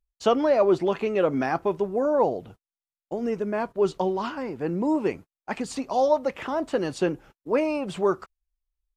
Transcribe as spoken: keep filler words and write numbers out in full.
Suddenly I was looking at a map of the world. Only the map was alive and moving. I could see all of the continents, and waves were